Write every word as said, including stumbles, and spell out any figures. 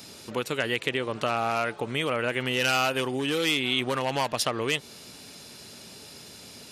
Por supuesto que hayáis querido contar conmigo, la verdad que me llena de orgullo y, y bueno, vamos a pasarlo bien.